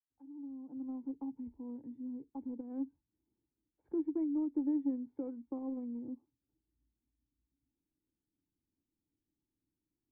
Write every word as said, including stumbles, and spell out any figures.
I don't know. And then I was like, I'll pay for it. And she's like, I'll pay that. Scotiabank North Division started following you.